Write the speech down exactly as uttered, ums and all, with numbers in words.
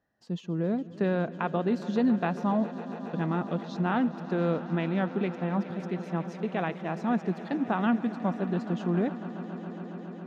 Ce show-là, tu as abordé le sujet d'une façon vraiment originale, puis tu as mêlé un peu l'expérience presque scientifique à la création. Est-ce que tu pourrais nous parler un peu du concept de ce show-là?